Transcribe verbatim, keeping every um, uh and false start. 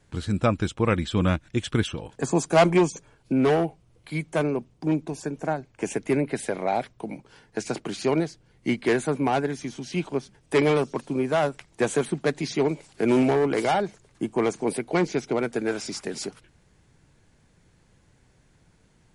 Representantes por Arizona expresó. Esos cambios no quitan los puntos central, que se tienen que cerrar como estas prisiones y que esas madres y sus hijos tengan la oportunidad de hacer su petición en un modo legal y con las consecuencias que van a tener asistencia.